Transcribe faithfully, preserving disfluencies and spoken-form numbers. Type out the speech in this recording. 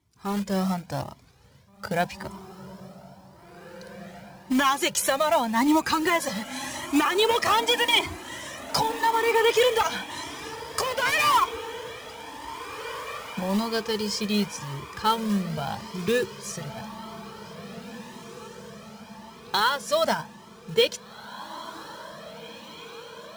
ハンターハンター、クラピカ。なぜ貴様らは何も考えず、何も感じずに、こんな真似ができるんだ。答えろ。物語シリーズ、カンバルするな。ああ、そうだ。でき